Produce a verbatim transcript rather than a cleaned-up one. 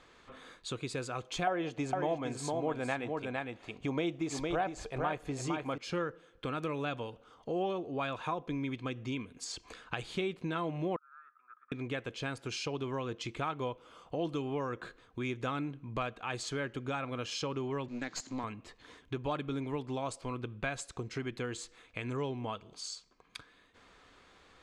So he says, I'll cherish these cherish moments, these moments more, than anything. more than anything. You made this you made prep this and prep my physique and my mature to another level, all while helping me with my demons. I hate now more than anything that we didn't get the chance to show the world at Chicago all the work we've done, but I swear to God I'm going to show the world next month. The bodybuilding world lost one of the best contributors and role models.